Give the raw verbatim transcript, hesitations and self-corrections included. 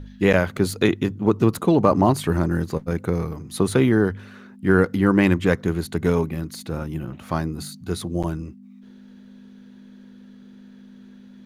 Yeah, because it, it what, what's cool about Monster Hunter is like, uh, so say your your your main objective is to go against, uh, you know, to find this this one